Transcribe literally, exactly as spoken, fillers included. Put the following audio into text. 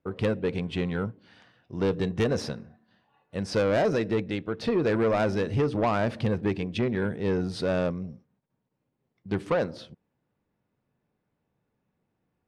or Kenneth Bicking Junior, lived in Denison. And so as they dig deeper too, they realize that his wife, Kenneth Bicking Junior, is, um, they're friends.